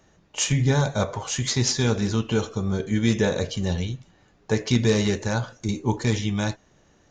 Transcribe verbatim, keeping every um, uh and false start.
Tsuga a pour successeurs des auteurs comme Ueda Akinari, Takebe Ayatar et Okajima.